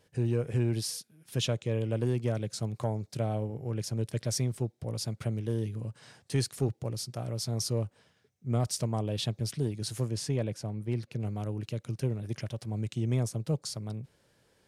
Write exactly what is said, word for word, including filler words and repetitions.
hur, hur försöker La Liga liksom kontra och, och liksom utveckla sin fotboll och sen Premier League och tysk fotboll och sånt där. Och sen så möts de alla i Champions League och så får vi se liksom vilken av de här olika kulturerna. Det är klart att de har mycket gemensamt också, men